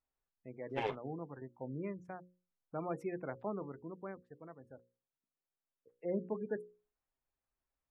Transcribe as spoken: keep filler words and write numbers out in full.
Me quedaría con la uno porque comienza, vamos a decir, el trasfondo, porque uno puede, se pone a pensar. Es un poquito